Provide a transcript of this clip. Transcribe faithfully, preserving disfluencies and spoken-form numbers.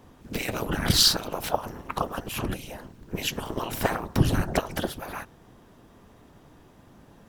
Ve a abeurar-se a la font com en solia, més no amb el fel posat d'altres vegades.